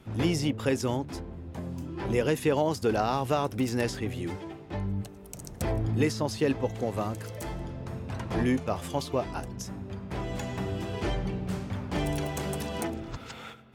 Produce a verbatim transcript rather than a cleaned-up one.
Lizzie présente les références de la Harvard Business Review. L'essentiel pour convaincre, lu par François Hatt.